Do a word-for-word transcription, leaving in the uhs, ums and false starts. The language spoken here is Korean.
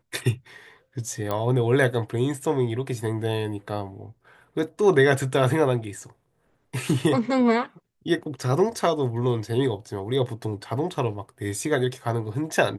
그치. 어, 근데 원래 약간 브레인스토밍 이렇게 진행되니까 뭐. 근데 또 내가 듣다가 생각난 게 있어. 이게, 어떤 거야? 이게 꼭 자동차도 물론 재미가 없지만 우리가 보통 자동차로 막 네 시간 이렇게 가는 거 흔치 않,